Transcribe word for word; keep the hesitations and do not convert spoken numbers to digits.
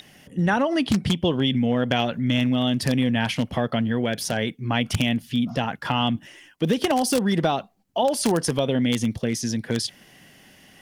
Not only can people read more about Manuel Antonio National Park on your website, my tan feet dot com, but they can also read about all sorts of other amazing places in Costa